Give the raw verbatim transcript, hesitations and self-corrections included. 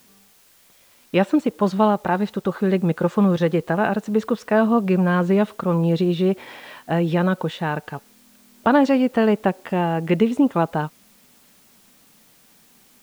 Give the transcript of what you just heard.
Já jsem si pozvala právě v tuto chvíli k mikrofonu ředitele arcibiskupského gymnázia v Kroměříži Jana Košárka. Pane řediteli, tak kdy vznikla ta